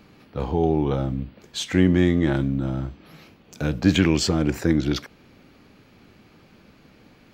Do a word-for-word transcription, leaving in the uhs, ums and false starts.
The whole um, streaming and uh, uh, digital side of things is